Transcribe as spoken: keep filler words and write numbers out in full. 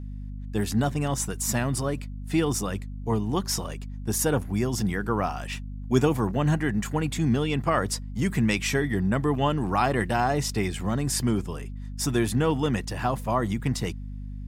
There's nothing else that sounds like, feels like, or looks like the set of wheels in your garage. With over one hundred twenty-two million parts, you can make sure your number one ride or die stays running smoothly, so there's no limit to how far you can take it.